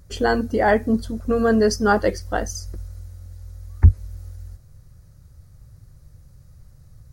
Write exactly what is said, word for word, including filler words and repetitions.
Deutschland die alten Zugnummern des Nordexpress.